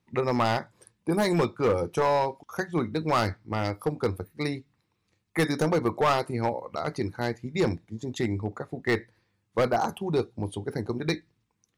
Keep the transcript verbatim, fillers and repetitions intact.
Đông Nam Á tiến hành mở cửa cho khách du lịch nước ngoài mà không cần phải cách ly. Kể từ tháng bảy vừa qua thì họ đã triển khai thí điểm cái chương trình Hộp Cát Phuket và đã thu được một số cái thành công nhất định.